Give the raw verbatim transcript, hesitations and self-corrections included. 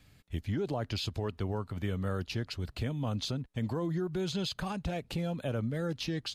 If you would like to support the work of the Americhicks with Kim Munson and grow your business, contact Kim at Americhicks